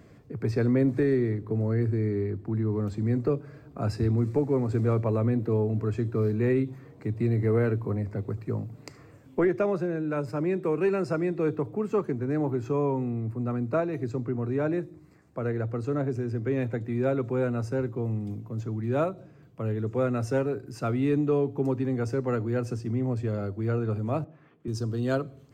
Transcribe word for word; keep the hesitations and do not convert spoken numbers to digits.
Especialmente, como es de público conocimiento, hace muy poco hemos enviado al Parlamento un proyecto de ley que tiene que ver con esta cuestión. Hoy estamos en el lanzamiento o relanzamiento de estos cursos que entendemos que son fundamentales, que son primordiales para que las personas que se desempeñan en esta actividad lo puedan hacer con, con seguridad, para que lo puedan hacer sabiendo cómo tienen que hacer para cuidarse a sí mismos y a cuidar de los demás y desempeñar